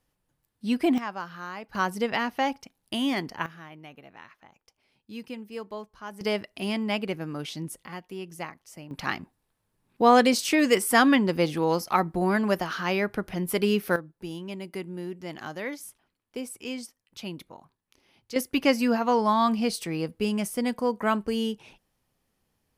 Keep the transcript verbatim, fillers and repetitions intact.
You can have a high positive affect and a high negative affect. You can feel both positive and negative emotions at the exact same time. While it is true that some individuals are born with a higher propensity for being in a good mood than others, this is changeable. Just because you have a long history of being a cynical, grumpy,